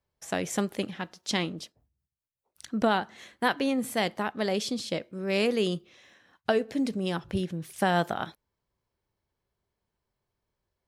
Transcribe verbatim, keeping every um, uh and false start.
So something had to change. But that being said, that relationship really opened me up even further.